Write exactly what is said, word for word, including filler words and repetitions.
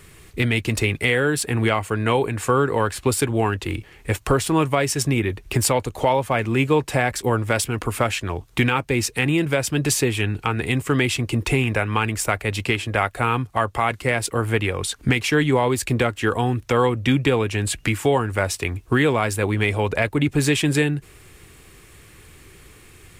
It may contain errors, and we offer no inferred or explicit warranty. If personal advice is needed, consult a qualified legal, tax, or investment professional. Do not base any investment decision on the information contained on mining stock education dot com, our podcasts, or videos. Make sure you always conduct your own thorough due diligence before investing. Realize that we may hold equity positions in